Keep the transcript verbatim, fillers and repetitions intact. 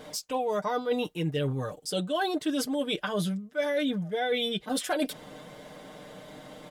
restore harmony in their world. So going into this movie, I was very, very, I was trying to